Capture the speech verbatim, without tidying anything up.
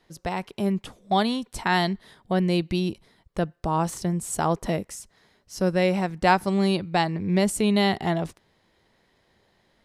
It was back in twenty ten when they beat the Boston Celtics. So they have definitely been missing it. And of